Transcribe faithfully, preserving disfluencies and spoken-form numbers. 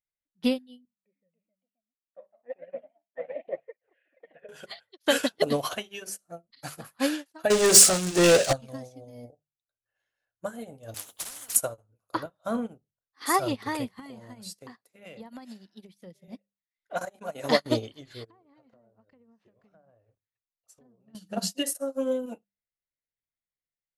芸人。あの、俳優さん。俳優さん俳優さんで、あの、前にあの、さんかなアンさんと結婚してて。山にいる人ですね。あ、今山にいる。はいはいはい、わかりますわかります。そう、東出さん